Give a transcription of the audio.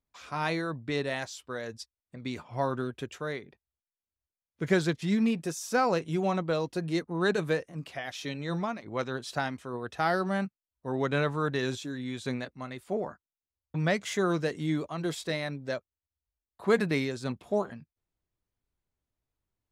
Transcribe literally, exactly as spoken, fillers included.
higher bid-ask spreads and be harder to trade. Because if you need to sell it, you want to be able to get rid of it and cash in your money, whether it's time for retirement or whatever it is you're using that money for. Make sure that you understand that liquidity is important.